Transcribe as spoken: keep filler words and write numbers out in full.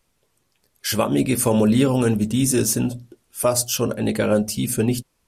Schwammige Formulierungen wie diese sind fast schon eine Garantie für Nichtbeachtung.